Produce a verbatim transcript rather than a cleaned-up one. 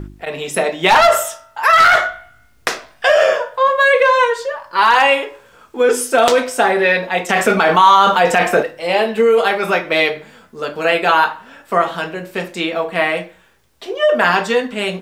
And he said, yes! Ah! Oh my gosh, I was so excited. I texted my mom, I texted Andrew. I was like, babe, look what I got for one hundred fifty, okay? Can you imagine paying